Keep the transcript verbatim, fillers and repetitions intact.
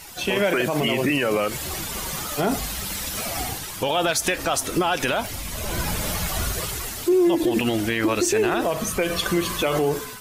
Şey ver kafamına bak. Yedin ya lan. Ha? O kadar stack kastın. Ne hadi la? Ne kodunun beyvarı sen ha? Hapisten çıkmış Cago.